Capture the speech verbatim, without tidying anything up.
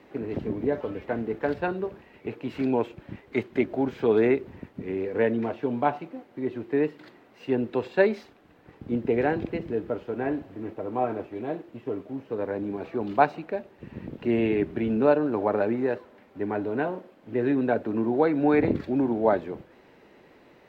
de seguridad cuando están descansando, es que hicimos este curso de eh, reanimación básica. Fíjense ustedes, ciento seis integrantes del personal de nuestra Armada Nacional hizo el curso de reanimación básica que brindaron los guardavidas de Maldonado. Les doy un dato, en Uruguay muere un uruguayo